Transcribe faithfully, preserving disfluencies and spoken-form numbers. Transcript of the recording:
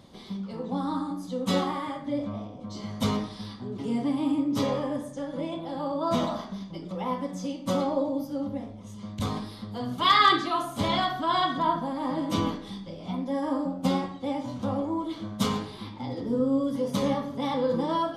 It wants to ride the edge. I'm giving just a little, then gravity pulls the rest. Find yourself a lover, they end up at their throat, and lose yourself that love.